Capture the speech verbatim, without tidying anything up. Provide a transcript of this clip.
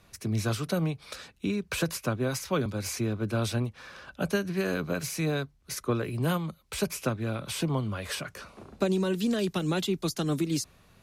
z tymi zarzutami i przedstawia swoją wersję wydarzeń, a te dwie wersje z kolei nam przedstawia Szymon Majchrzak. Pani Malwina i pan Maciej postanowili